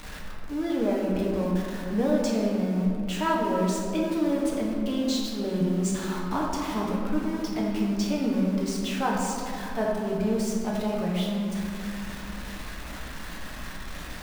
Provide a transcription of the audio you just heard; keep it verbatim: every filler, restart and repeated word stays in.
Literary people, military men, travelers, invalids, and aged ladies ought to have a prudent and continuing distrust of the abuse of digression.